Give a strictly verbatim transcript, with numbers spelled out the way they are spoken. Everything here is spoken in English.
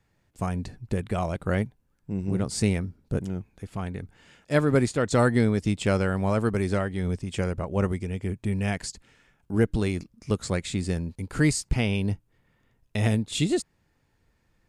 find dead Gollick, right? Mm-hmm. We don't see him, but yeah. they find him. Everybody starts arguing with each other, and while everybody's arguing with each other about what are we going to do next, Ripley looks like she's in increased pain, and she just